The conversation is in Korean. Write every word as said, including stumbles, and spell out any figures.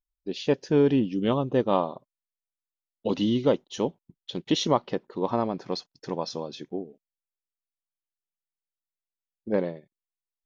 근데 시애틀이 유명한 데가 어디가 있죠? 전 피시마켓 그거 하나만 들어서 들어봤어가지고. 네네.